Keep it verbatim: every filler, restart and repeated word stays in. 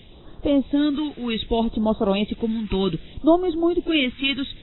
Pensando o esporte mossoramense como um todo, nomes muito conhecidos